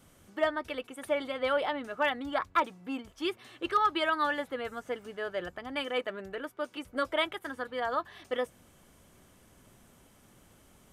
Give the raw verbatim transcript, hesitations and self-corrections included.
broma que le quise hacer el día de hoy a mi mejor amiga Ari Vilchis. Y como vieron, ahora les vemos el video de la tanga negra y también de los pokis. No crean que se nos ha olvidado, pero